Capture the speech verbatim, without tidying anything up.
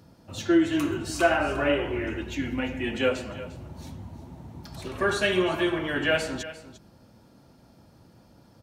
Screws into the side of the rail here that you make the adjustment. So the first thing you want to do when you're adjusting